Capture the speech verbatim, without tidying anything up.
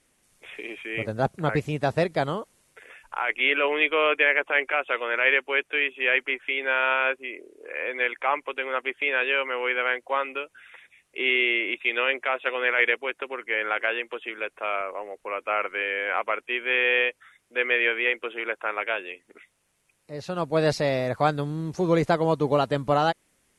Sí, sí. Pues tendrás una piscinita cerca, ¿no? Aquí lo único, tienes que estar en casa con el aire puesto, y si hay piscinas, si en el campo tengo una piscina, yo me voy de vez en cuando, y, y si no, en casa con el aire puesto, porque en la calle imposible estar, vamos, por la tarde, a partir de, de mediodía imposible estar en la calle. Eso no puede ser, Juan, un futbolista como tú, con la temporada